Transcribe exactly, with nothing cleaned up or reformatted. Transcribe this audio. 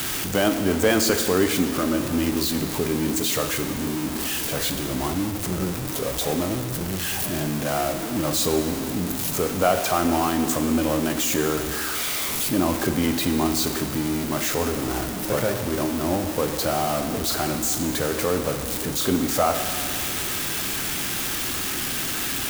The advanced exploration permit enables you to put in the infrastructure that you need to actually do the mining for the toll method. Mm-hmm. And, uh, you know, so the, that timeline from the middle of next year, you know, it could be eighteen months, it could be much shorter than that. But okay. We don't know, but uh, it was kind of new territory, but it's going to be fast.